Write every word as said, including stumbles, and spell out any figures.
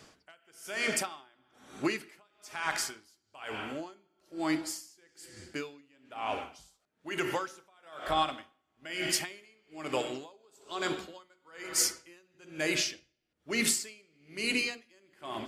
At the same time, we've cut taxes by one point six billion dollars. We diversified our economy, maintaining one of the lowest unemployment rates in the nation. We've seen median income